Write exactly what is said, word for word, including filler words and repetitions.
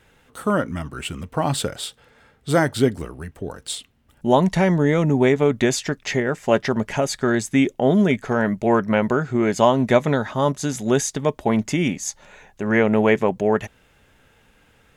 current members in the process. Zach Ziegler reports. Longtime Rio Nuevo District Chair Fletcher McCusker is the only current board member who is on Governor Hobbs's list of appointees. The Rio Nuevo board